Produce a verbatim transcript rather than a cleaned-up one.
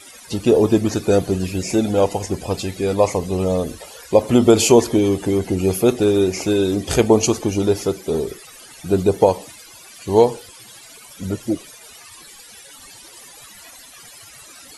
Au début, c'était un peu difficile, mais à force de pratiquer, là, ça devient la plus belle chose que, que, que j'ai faite et c'est une très bonne chose que je l'ai faite euh, dès le départ. Tu vois? Du coup,